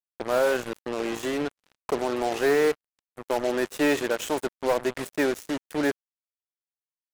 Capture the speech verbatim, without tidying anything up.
fromage, de son origine, comment le manger. Dans mon métier, j'ai la chance de pouvoir déguster aussi tous les